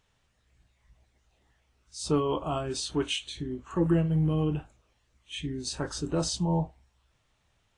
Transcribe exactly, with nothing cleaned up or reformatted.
So I switch to programming mode, choose hexadecimal,